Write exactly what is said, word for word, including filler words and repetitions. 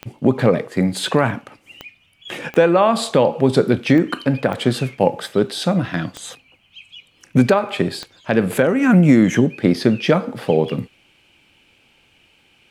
were collecting scrap. Their last stop was at the Duke and Duchess of Oxford's summer house. The Duchess had a very unusual piece of junk for them.